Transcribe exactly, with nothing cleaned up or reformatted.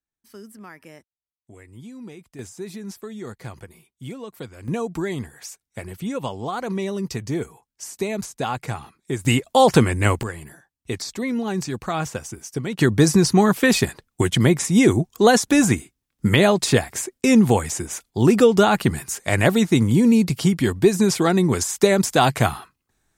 Foods Market. When you make decisions for your company, you look for the no-brainers. And if you have a lot of mailing to do, Stamps dot com is the ultimate no-brainer. It streamlines your processes to make your business more efficient, which makes you less busy. Mail checks, invoices, legal documents, and everything you need to keep your business running with Stamps dot com.